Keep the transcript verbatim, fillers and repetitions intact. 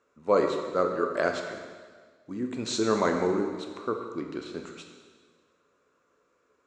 advice without your asking, will you consider my motive is perfectly disinterested?